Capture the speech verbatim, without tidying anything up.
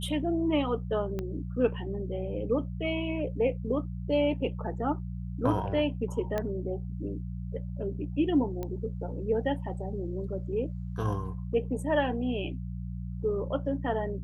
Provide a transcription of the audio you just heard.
최근에 어떤 그걸 봤는데 롯데 레 롯데백화점 어어. 롯데 그 재단인데 이 여기 이름은 모르겠어. 여자 사장이 있는 거지. 어. 근데 그 사람이 그 어떤 사람이